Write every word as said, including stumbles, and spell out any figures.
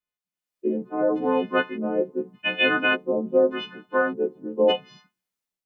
The entire world recognized it, and international observers confirmed its results.